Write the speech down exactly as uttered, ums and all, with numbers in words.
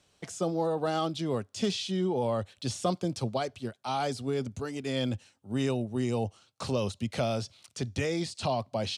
somewhere around you, or tissue, or just something to wipe your eyes with. Bring it in real, real close, because today's talk by